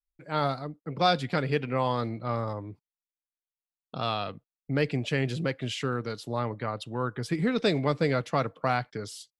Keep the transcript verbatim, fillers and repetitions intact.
Uh, I'm, I'm glad you kind of hit it on um, uh, making changes, making sure that's aligned with God's word. Because here's the thing: one thing I try to practice